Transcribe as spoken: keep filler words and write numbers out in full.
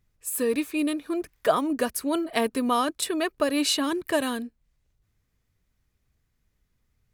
صارفینن ہنٛد کم گژھوُن اعتماد چھ مےٚ پریشان کران۔